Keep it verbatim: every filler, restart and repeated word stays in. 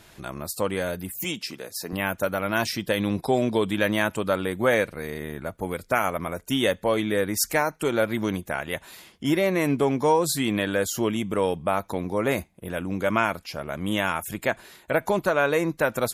Una storia difficile, segnata dalla nascita in un Congo dilaniato dalle guerre, la povertà, la malattia e poi il riscatto e l'arrivo in Italia. Irene Ndongozi, nel suo libro Bas Congolais e la lunga marcia, la mia Africa, racconta la lenta trasformazione